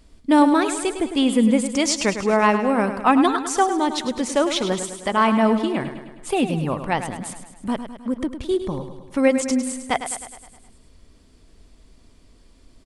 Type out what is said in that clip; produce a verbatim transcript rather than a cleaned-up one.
No, my sympathies in this district where I work are not so much with the socialists that I know here, saving your presence, but with the people, for instance, that's